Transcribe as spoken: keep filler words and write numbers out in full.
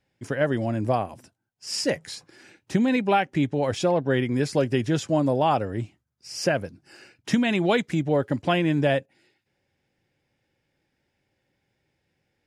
for everyone involved. Six, too many black people are celebrating this like they just won the lottery. Seven, too many white people are complaining that